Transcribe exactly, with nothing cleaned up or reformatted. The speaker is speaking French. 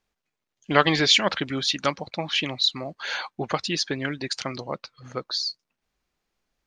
L'organisation attribue aussi d'importants financements au parti espagnol d'extrême droite Vox.